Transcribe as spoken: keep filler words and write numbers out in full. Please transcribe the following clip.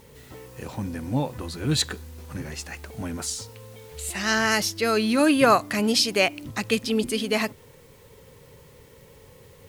本年もどうぞよろしくお願いしたいと思います。さあ市長、いよいよ蟹市で明智光秀